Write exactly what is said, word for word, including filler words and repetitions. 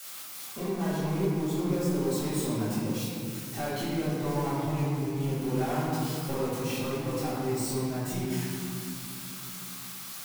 این مجموعه بزرگ از لباسهای سنتی داشتیم، ترکیبی از دامن‌های بومی بلند، قاراپوش‌هایی با طبله سنتی